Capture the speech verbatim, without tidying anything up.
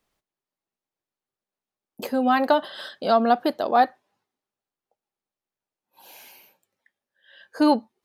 คือว่านก็ยอมรับผิด แต่ว่า คือ